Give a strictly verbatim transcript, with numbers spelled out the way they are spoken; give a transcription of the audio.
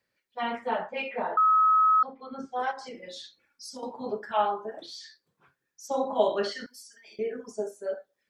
Felkten tekrar topunu sağa çevir. Sol kolu kaldır. Sol kol başın üstüne ileri uzasın.